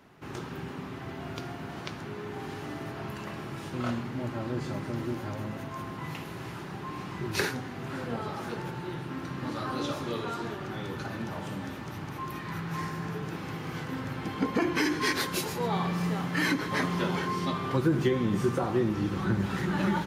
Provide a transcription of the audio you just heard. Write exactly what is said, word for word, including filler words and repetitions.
嗯，莫凡的小分是台湾人。莫凡的小哥哥是那个凯恩桃兄弟。不好笑。不好笑。我是觉得你是诈骗集团。